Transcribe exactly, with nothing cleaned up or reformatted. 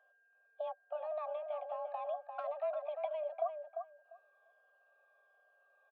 ఎప్పుడు నన్నే తిడతావు కానీ అనగానే తిట్టవెందుకు?